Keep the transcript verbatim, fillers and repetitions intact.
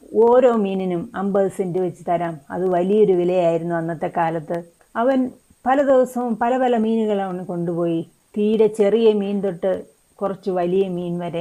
ഓരോ മീനിനും അമ്പത് സെൻറ്റ് വെച്ച് തരാം. അത് വലിയൊരു വിലയായിരുന്നു അന്നത്തെ കാലത്ത്. അവൻ പല ദിവസവും പല പല മീനുകളാണ് കൊണ്ടുപോയി, തീരെ ചെറിയ മീൻ തൊട്ട് കുറച്ച് വലിയ മീൻ വരെ.